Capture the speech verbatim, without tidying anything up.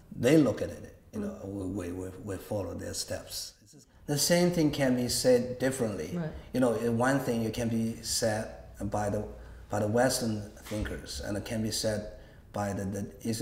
They look at it, you know, mm. we, we, we follow their steps. The same thing can be said differently. Right. You know, one thing it can be said by the, by the Western thinkers, and it can be said by the, the